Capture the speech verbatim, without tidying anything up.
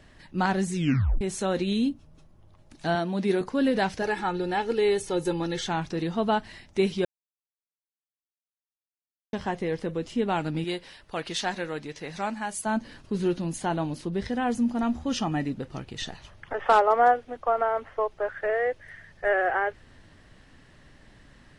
مرزی حصاری، مدیر کل دفتر حمل و نقل سازمان شهرداری ها و دهیاری خط ارتباطی برنامه پارک شهر رادیو تهران هستند. حضورتون سلام و صبح بخیر عرض میکنم. خوش آمدید به پارک شهر. سلام عرض میکنم، صبح بخیر. از